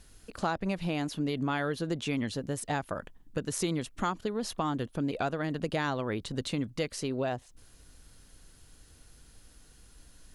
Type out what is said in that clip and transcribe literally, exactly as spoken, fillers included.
Clapping of hands from the admirers of the juniors at this effort, but the seniors promptly responded from the other end of the gallery to the tune of Dixie with